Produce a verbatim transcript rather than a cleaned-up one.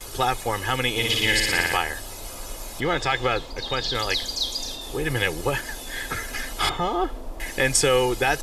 platform, how many engineers can I fire? You want to talk about a question of like, wait a minute, what? Huh? And so that's